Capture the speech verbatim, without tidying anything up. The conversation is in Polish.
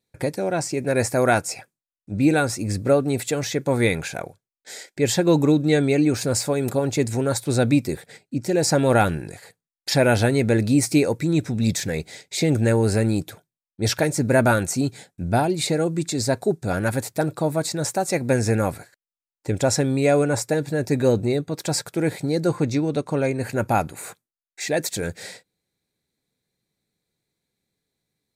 markety oraz jedna restauracja. Bilans ich zbrodni wciąż się powiększał. pierwszego grudnia mieli już na swoim koncie dwunastu zabitych i tyle samo rannych. Przerażenie belgijskiej opinii publicznej sięgnęło zenitu. Mieszkańcy Brabancji bali się robić zakupy, a nawet tankować na stacjach benzynowych. Tymczasem mijały następne tygodnie, podczas których nie dochodziło do kolejnych napadów. Śledczy